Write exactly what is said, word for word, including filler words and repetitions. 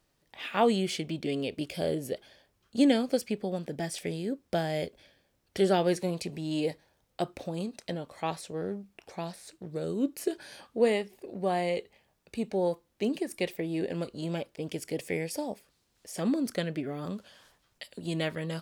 how you should be doing it, because, you know, those people want the best for you, but there's always going to be a point and a crossroad, crossroads with what people think is good for you and what you might think is good for yourself. Someone's going to be wrong. You never know